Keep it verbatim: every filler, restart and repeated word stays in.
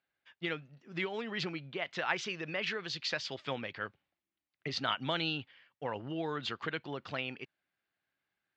You know, the only reason we get to, I say the measure of a successful filmmaker is not money or awards or critical acclaim.